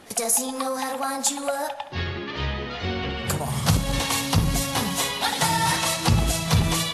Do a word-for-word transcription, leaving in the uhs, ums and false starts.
Does he know how to wind you up?